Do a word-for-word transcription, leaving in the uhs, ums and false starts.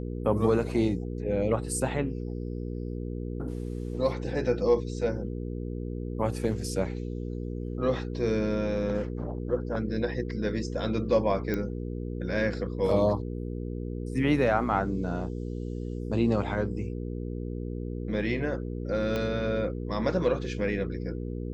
طب بقول لك ايه، آه، رحت الساحل؟ رحت حتت اه في الساحل. رحت فين في الساحل؟ رحت آه، رحت عند ناحية لافيستا عند الضبعة كده في الآخر خالص. اه، بس دي بعيدة يا عم عن آه، مارينا والحاجات دي. مارينا. آه عامة ما رحتش مارينا قبل كده.